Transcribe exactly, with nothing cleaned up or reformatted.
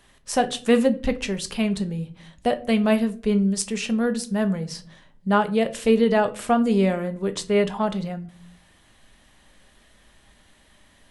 Such vivid pictures came to me that they might have been Mister Shimerda's memories, not yet faded out from the air in which they had haunted him.